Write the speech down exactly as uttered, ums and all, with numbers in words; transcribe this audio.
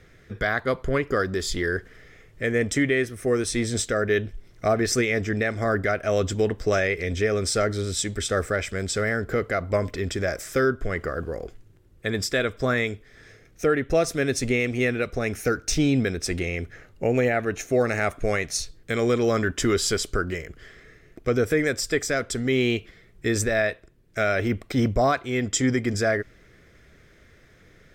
backup point guard this year. And then two days before the season started, obviously Andrew Nembhard got eligible to play, and Jalen Suggs was a superstar freshman, so Aaron Cook got bumped into that third point guard role. And instead of playing thirty-plus minutes a game, he ended up playing thirteen minutes a game, only averaged four and a half points, and a little under two assists per game. But the thing that sticks out to me is that uh, he he bought into the Gonzaga.